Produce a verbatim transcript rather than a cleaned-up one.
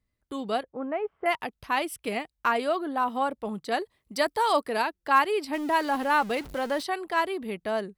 अक्टूबर उन्नैस सए अट्ठाइस केँ आयोग लाहौर पहुँचल जतय ओकरा कारी झण्डा लहराबैत प्रदर्शनकारी भेटल।